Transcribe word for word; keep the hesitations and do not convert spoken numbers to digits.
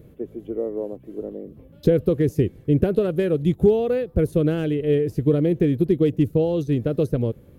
festeggerò a Roma sicuramente. Certo che sì. Intanto davvero di cuore, personali e sicuramente di tutti quei tifosi, intanto stiamo